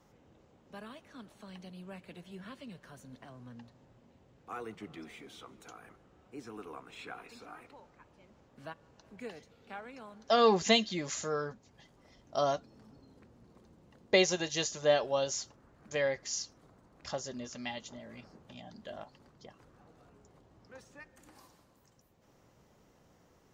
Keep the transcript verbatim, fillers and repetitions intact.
But I can't find any record of you having a cousin Elmond. I'll introduce you sometime. He's a little on the shy side. That good. Carry on. Oh, thank you for... Uh... Basically the gist of that was Varric's cousin is imaginary, and, uh, yeah.